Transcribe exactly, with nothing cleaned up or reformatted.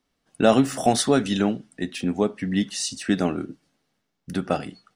La rue François-Villon est une voie publique située dans le de Paris.